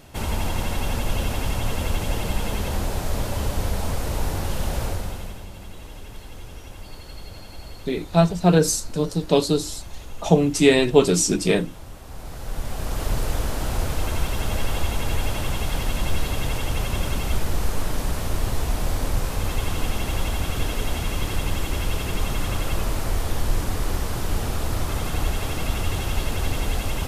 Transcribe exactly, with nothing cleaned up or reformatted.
对，它它的都是都是空间或者时间。